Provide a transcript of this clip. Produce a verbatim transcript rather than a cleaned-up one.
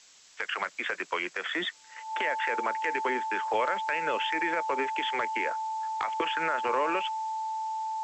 της αξιωματικής αντιπολίτευσης και η αξιωματική αντιπολίτευση της χώρας θα είναι ο ΣΥΡΙΖΑ Προοδευτική Συμμαχία. Αυτός είναι ένας ρόλος